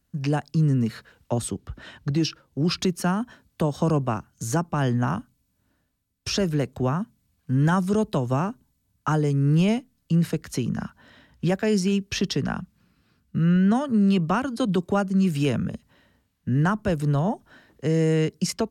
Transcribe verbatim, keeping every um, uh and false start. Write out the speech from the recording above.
dla innych osób, gdyż łuszczyca to choroba zapalna, przewlekła, nawrotowa, ale nie infekcyjna. Jaka jest jej przyczyna? No, nie bardzo dokładnie wiemy. Na pewno y, istotne